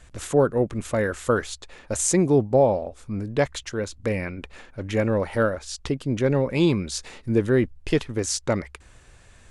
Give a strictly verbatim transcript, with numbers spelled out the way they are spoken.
The fort opened fire first, a single ball from the dexterous band of General Harris taking General Ames in the very pit of his stomach.